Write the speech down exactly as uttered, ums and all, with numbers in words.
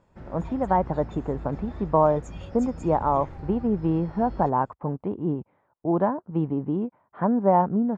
Und viele weitere Titel von P C Ball findet ihr auf w w w punkt hörverlag punkt de oder w w w punkt hanser